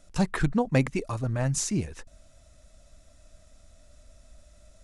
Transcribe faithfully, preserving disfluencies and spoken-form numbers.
but I could not make the other man see it.